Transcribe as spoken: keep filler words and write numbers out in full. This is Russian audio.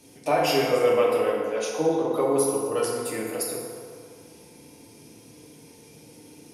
Также разрабатываем для школ руководство по развитию инфраструктуры.